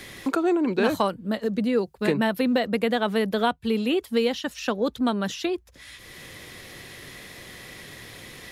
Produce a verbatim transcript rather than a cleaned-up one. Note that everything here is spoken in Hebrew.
קרין, אני מדייק. נכון, בדיוק. כן. מהווים בגדר עבירה פלילית, ויש אפשרות ממשית